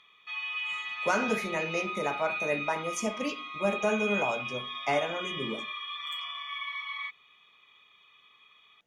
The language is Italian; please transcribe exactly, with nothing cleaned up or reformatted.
Quando finalmente la porta del bagno si aprì, guardò l'orologio: erano le due.